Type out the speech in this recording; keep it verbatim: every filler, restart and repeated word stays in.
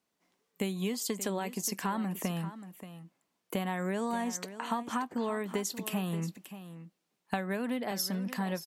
They used it to like it's a common thing. Then I realized how popular this became. I wrote it as some kind of